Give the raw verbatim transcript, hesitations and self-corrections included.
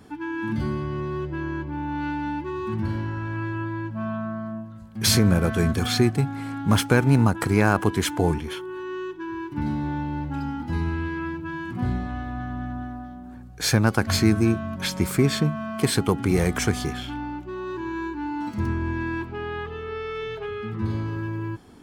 Σήμερα το Intercity μας παίρνει μακριά από τις πόλεις. Σε ένα ταξίδι στη φύση και σε τοπία εξοχής.